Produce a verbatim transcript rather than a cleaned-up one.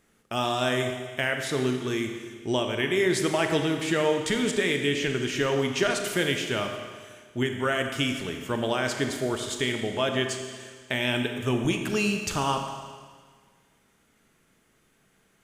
I absolutely love it. It is the Michael Duke Show, Tuesday edition of the show. We just finished up with Brad Keithley from Alaskans for Sustainable Budgets and the weekly top